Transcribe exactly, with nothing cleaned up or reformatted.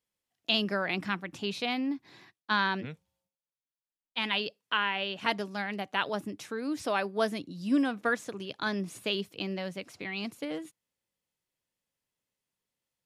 anger and confrontation. Um, mm-hmm. And I, I had to learn that that wasn't true. So I wasn't universally unsafe in those experiences.